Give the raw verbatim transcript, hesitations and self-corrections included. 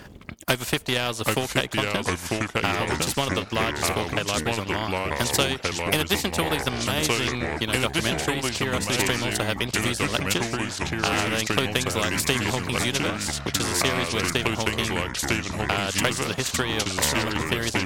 over fifty hours of four K content, uh, which is one of the largest four K libraries online. And so, in addition to all these amazing, you know, documentaries, CuriosityStream also have interviews and lectures. Uh, they include things like Stephen Hawking's Universe, which is a series where Stephen Hawking uh, traces the history of astronomical theories and